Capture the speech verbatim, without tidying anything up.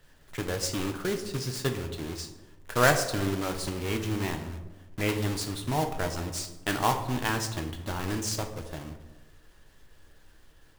After this, he increased his assiduities, caressed him in the most engaging manner, made him some small presents, and often asked him to dine and sup with him.